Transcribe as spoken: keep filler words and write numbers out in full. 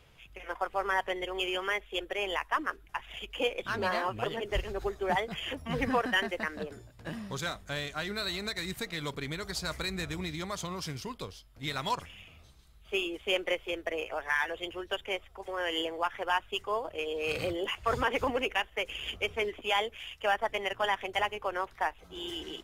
la mejor forma de aprender un idioma es siempre en la cama, así que es ah, una mira, forma vaya. de intercambio cultural muy importante también. O sea, eh, hay una leyenda que dice que lo primero que se aprende de un idioma son los insultos y el amor. Sí, siempre, siempre. O sea, los insultos, que es como el lenguaje básico, eh, la forma de comunicarse esencial que vas a tener con la gente a la que conozcas. Y,